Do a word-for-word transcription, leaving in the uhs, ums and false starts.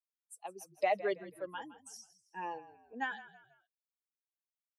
I was bedridden for months. Um, not